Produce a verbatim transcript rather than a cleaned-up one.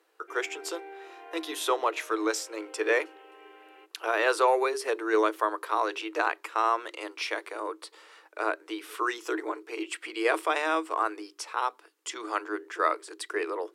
Christensen. Thank you so much for listening today. Uh, as always, head to real life pharmacology dot com and check out uh, the free thirty-one page P D F I have on the top two hundred drugs. It's a great little